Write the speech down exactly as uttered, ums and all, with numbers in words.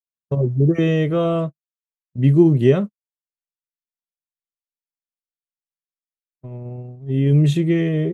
어 노래가 미국이야? 어 이 음식의